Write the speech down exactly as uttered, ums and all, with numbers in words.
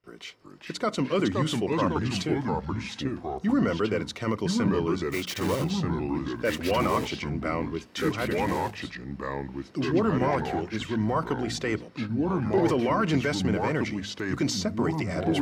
It's got some other useful properties too. You remember that its chemical symbol is H two O. That's one oxygen bound with two hydrogens. The water molecule is remarkably stable, but with a large investment of energy, you can separate the atoms